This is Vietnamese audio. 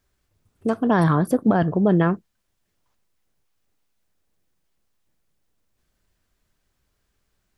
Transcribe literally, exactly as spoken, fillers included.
Nó có đòi hỏi sức bền của mình không?